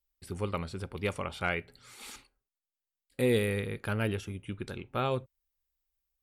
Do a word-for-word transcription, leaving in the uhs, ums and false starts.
στη βόλτα μας έτσι από διάφορα site, ε, κανάλια στο YouTube κτλ.